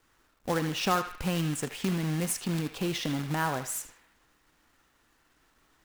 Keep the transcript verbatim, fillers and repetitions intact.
or in the sharp pains of human miscommunication and malice.